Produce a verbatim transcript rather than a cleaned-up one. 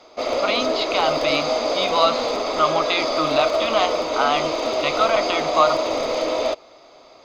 French campaign, he was promoted to lieutenant and decorated for